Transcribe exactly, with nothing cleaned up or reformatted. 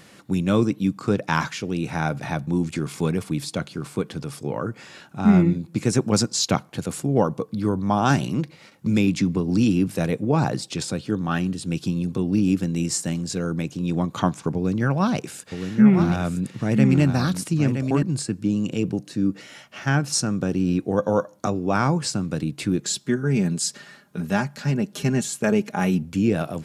We know that you could actually have, have moved your foot if we've stuck your foot to the floor um, mm. because it wasn't stuck to the floor. But your mind made you believe that it was, just like your mind is making you believe in these things that are making you uncomfortable in your life. In your mm. life. Um, right? I mean, and that's the right? importance I mean, of being able to have somebody or, or allow somebody to experience that kind of kinesthetic idea of